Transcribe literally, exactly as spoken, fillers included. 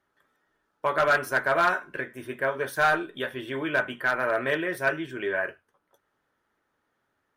Poc abans d'acabar, rectifiqueu de sal i afegiu-hi la picada d'ametlles, all i julivert.